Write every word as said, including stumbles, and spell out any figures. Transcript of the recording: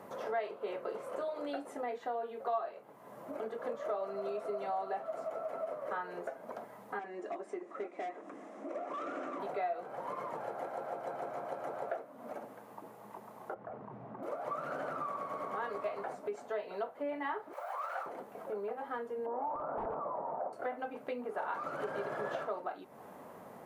straight here, but you still need to make sure you've got it under control and using your left hand, and obviously the quicker you go. I'm getting to be straightening up here now. Bring the other hand in there. Spreading up your fingers, that actually gives you the control that you